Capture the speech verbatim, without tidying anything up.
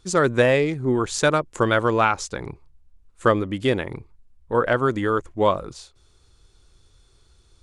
These are they who were set up from everlasting, from the beginning, or ever the earth was.